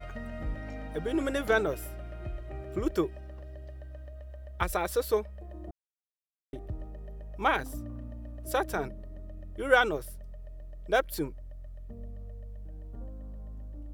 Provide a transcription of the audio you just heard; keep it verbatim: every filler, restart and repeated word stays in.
Ebinom ne Venus, Pluto, asase so, Mars, Saturn, Uranus, Neptune,